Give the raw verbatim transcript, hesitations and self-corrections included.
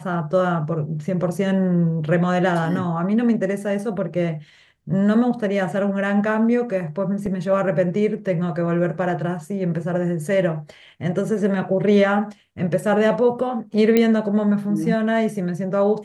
toda por cien por ciento remodelada. No, a mí no me interesa eso porque no me gustaría hacer un gran cambio que después me- si me llevo a arrepentir tengo que volver para atrás y empezar desde cero. Entonces se me ocurría empezar de a poco, ir viendo cómo me funciona y si me siento a gusto